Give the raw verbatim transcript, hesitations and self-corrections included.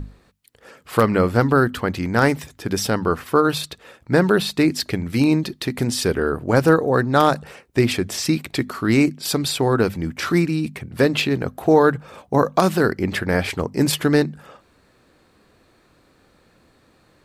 From November twenty-ninth to December first, member states convened to consider whether or not they should seek to create some sort of new treaty, convention, accord, or other international instrument